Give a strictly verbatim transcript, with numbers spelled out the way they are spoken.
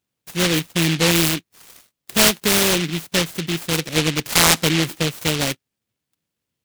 really flamboyant character, and he's supposed to be sort of over the top, and you're supposed to, like,